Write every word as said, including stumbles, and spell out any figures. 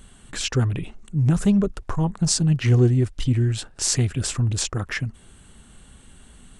extremity. Nothing but the promptness and agility of Peters saved us from destruction.